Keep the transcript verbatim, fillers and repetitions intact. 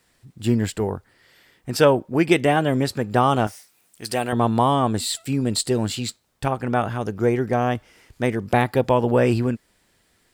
junior store. And so we get down there, Miss McDonough is down there. My mom is fuming still, and she's talking about how the grader guy made her back up all the way. He went,